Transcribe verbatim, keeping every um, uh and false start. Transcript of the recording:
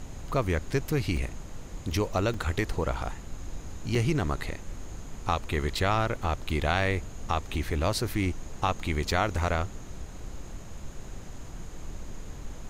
आपका व्यक्तित्व ही है जो अलग घटित हो रहा है। यही नमक है। आपके विचार, आपकी राय, आपकी फिलॉसफी, आपकी विचारधारा